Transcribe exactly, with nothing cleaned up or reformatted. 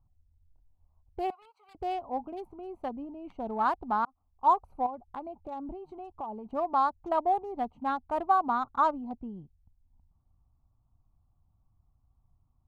તેવી જ રીતે ઓગણીસમી સદીની શરૂઆતમાં ઓક્સફોર્ડ અને કેમ્બ્રિજની કોલેજોમાં ક્લબોની રચના કરવામાં આવી હતી.